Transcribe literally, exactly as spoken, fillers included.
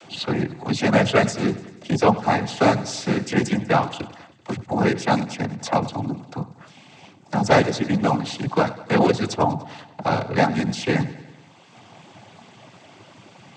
所以我现在算是体重还算是接近标准，不不会像以前超重那么多。然后再一个是运动的习惯，因为我是从呃两年前。